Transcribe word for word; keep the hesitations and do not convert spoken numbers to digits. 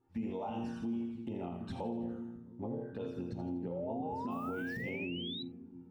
The last week in October. Where does the time go? Well, let's not waste any